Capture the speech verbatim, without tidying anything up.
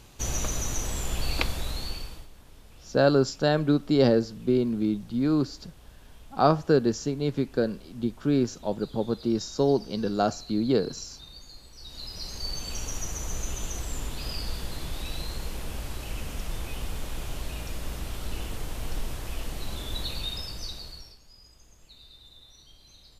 Seller stamp duty has been reduced after the significant decrease of the properties sold in the last few years.